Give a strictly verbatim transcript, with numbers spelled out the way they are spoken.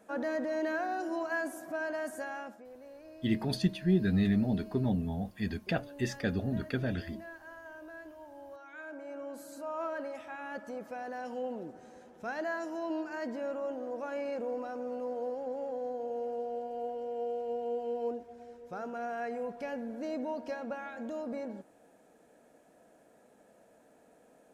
Il est constitué d'un élément de commandement et de quatre escadrons de cavalerie.